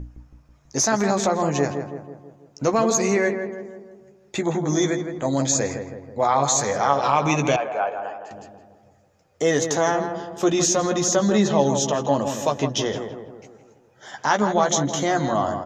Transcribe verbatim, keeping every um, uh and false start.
It's time for you to start going to jail. Nobody wants to hear it. People who believe it don't want to say it. Well, I'll say it. I'll, I'll be the bad guy tonight. It is time for these some of these some of these hoes to start going to fucking jail. I've been watching Cameron